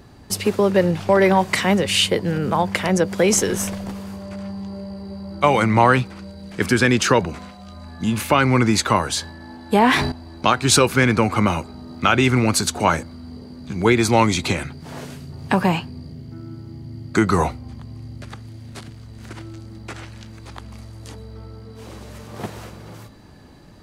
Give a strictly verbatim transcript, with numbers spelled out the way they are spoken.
People have been hoarding all kinds of shit in all kinds of places. Oh, and Mari, if there's any trouble, you find one of these cars. Yeah? Lock yourself in and don't come out. Not even once it's quiet. And wait as long as you can. Okay. Good girl.